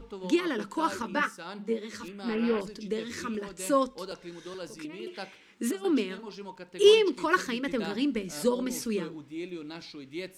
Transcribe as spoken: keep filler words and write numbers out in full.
הגיע ללקוח הבא דרך הפניות, דרך המלצות. זה אומר, אם כל החיים אתם גרים באזור מסוים,